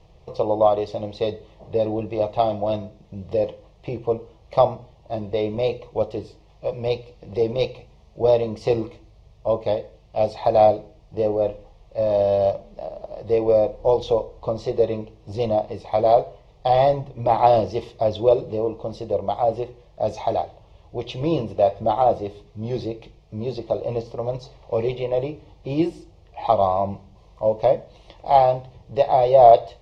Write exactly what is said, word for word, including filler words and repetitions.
Sallallahu Alaihi Wasallam said, there will be a time when their people come and they make what is uh, make they make wearing silk, okay, as halal. They were uh, uh, they were also considering zina is halal, and ma'azif as well. They will consider ma'azif as halal, which means that ma'azif, music, musical instruments, originally is haram, okay, and the ayat